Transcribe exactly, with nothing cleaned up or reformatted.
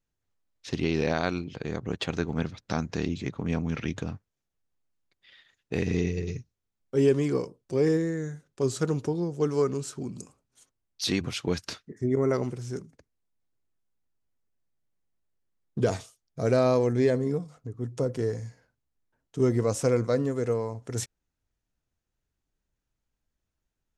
Sería ideal eh, aprovechar de comer bastante y que comida muy rica. Eh, Oye, amigo, ¿puedes pausar un poco? Vuelvo en un segundo. sí, por supuesto. Y seguimos la conversación. Ya, ahora volví, amigo. Disculpa que tuve que pasar al baño, pero, pero sí.